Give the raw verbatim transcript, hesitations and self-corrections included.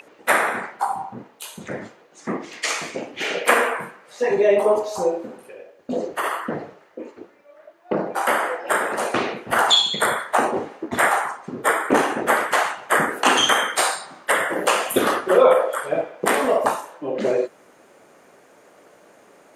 Second game, box serve.